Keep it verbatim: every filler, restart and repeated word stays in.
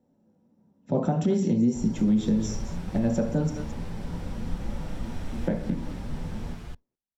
For countries in these situations, an acceptance practice